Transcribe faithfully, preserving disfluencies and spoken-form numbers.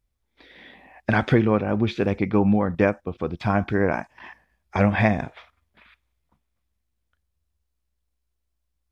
And I pray, Lord, I wish that I could go more in depth, but for the time period, I, I don't have.